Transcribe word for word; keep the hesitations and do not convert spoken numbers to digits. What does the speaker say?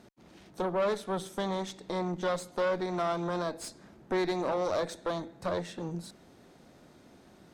The race was finished in just thirty-nine minutes, beating all expectations.